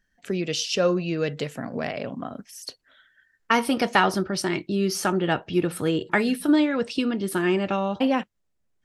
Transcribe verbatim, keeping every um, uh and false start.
for you to show you a different way almost. I think a thousand percent. You summed it up beautifully. Are you familiar with human design at all? Yeah.